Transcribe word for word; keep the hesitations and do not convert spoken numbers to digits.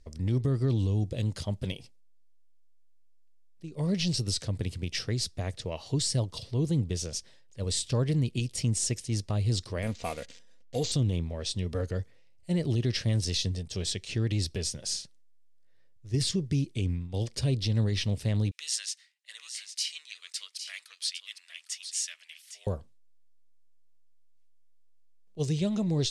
of Neuberger, Loeb and Company. The origins of this company can be traced back to a wholesale clothing business that was started in the eighteen sixties by his grandfather, also named Morris Neuberger, and it later transitioned into a securities business. This would be a multi-generational family business, and it would continue until its bankruptcy in nineteen seventy-four. Well, the younger Morris